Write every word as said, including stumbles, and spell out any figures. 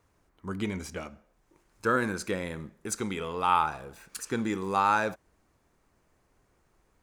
We're getting this dub. During this game, it's going to be live. It's going to be live.